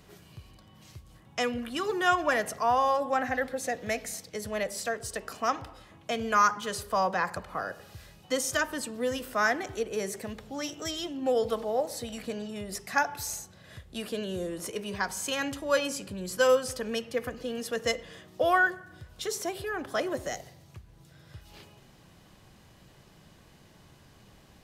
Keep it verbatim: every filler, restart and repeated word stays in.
And you'll know when it's all one hundred percent mixed is when it starts to clump and not just fall back apart. This stuff is really fun. It is completely moldable, so you can use cups, you can use, if you have sand toys, you can use those to make different things with it, or just sit here and play with it.